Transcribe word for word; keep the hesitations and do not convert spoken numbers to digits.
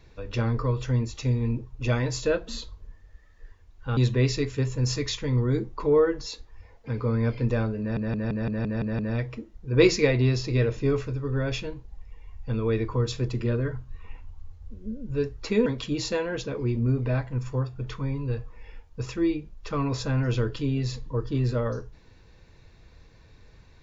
John Coltrane's tune Giant Steps. Uh, use basic fifth and sixth string root chords, uh, going up and down the neck, neck, neck, neck, neck, neck, neck. The basic idea is to get a feel for the progression and the way the chords fit together. The two different key centers that we move back and forth between, the, the three tonal centers are keys, or keys are